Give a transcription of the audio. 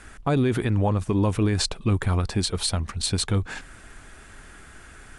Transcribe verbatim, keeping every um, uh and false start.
I live in one of the loveliest localities of San Francisco.